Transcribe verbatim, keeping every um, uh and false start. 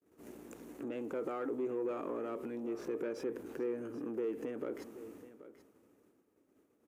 bank का card भी होगा और आपने जिससे पैसे भेजते हैं पाकिस्तान